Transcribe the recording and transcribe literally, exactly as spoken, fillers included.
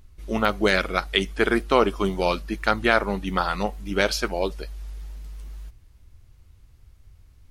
Una guerra e i territori coinvolti cambiarono di mano diverse volte.